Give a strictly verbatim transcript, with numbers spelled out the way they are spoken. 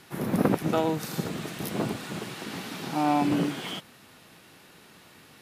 those um,